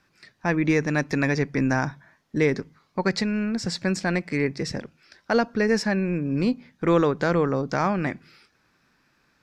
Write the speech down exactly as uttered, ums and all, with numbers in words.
ఆ వీడియో ఏదైనా తిన్నగా చెప్పిందా? లేదు. ఒక చిన్న సస్పెన్స్ లానే క్రియేట్ చేశారు. అలా ప్లేసెస్ అన్నీ రోల్ అవుతా రోల్ అవుతూ ఉన్నాయి.